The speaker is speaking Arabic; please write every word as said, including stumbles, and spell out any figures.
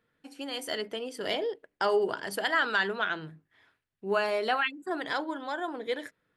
واحد فينا يسأل التاني سؤال او سؤال عن معلومة عامة، ولو عرفها من اول مرة من غير اختيار